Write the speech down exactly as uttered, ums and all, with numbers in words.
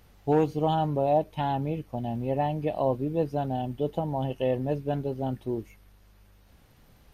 حوض رو هم باید تعمیر کنم، یه رنگ آبی بزنم، دوتا ماهی قرمز بندازم توش.